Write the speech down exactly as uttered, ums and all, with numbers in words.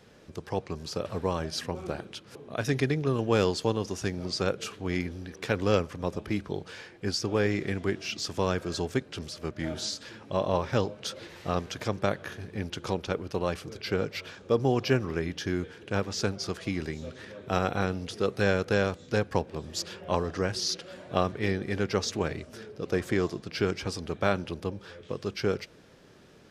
The problems that arise from that. I think in England and Wales, one of the things that we can learn from other people is the way in which survivors or victims of abuse are, are helped um, to come back into contact with the life of the church, but more generally to, to have a sense of healing uh, and that their their their problems are addressed um, in, in a just way, that they feel that the church hasn't abandoned them, but the church